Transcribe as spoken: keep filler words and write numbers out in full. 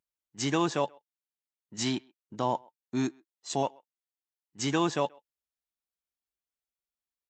児童書、じ、ど、う、しょ、児童書。